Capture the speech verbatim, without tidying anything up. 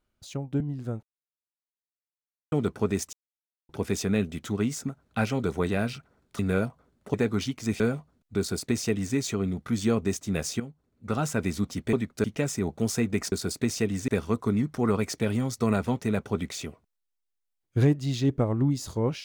deux mille vingt. De prodestination professionnels du tourisme, agents de voyage, trainers, pédagogiques et faiseurs, de se spécialiser sur une ou plusieurs destinations, grâce à des outils producteurs efficaces et aux conseils d'experts se spécialiser reconnus pour leur expérience dans la vente et la production. Rédigé par Louis Roche.